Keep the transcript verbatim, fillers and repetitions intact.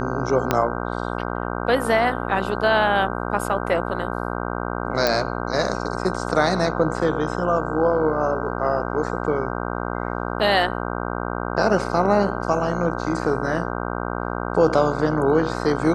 um jornal. Pois é, ajuda a passar o tempo, né? É, é, se se distrai, né? Quando você vê, você lavou a, a, a louça toda. É. Cara, fala, falar em notícias, né? Pô, tava vendo hoje, você viu